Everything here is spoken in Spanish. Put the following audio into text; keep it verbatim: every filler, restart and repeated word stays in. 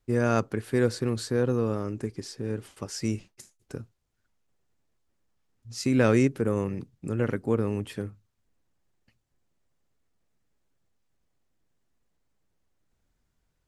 Ya, prefiero ser un cerdo antes que ser fascista. Sí la vi, pero no la recuerdo mucho.